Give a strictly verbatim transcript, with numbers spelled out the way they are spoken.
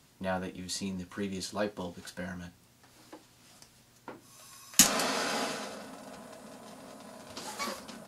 now that you've seen the previous light bulb experiment.